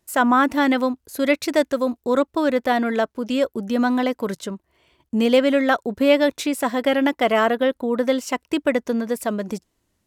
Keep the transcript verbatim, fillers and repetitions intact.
സമാധാനവും സുരക്ഷിതത്വവും ഉറപ്പുവരുത്താനുള്ള പുതിയ ഉദ്യമങ്ങളെക്കുറിച്ചും നിലവിലുള്ള ഉഭയകക്ഷി സഹകരണ കരാറുകൾ കൂടുതൽ ശക്തിപ്പെടുത്തുന്നത് സംബന്ധിച്ചും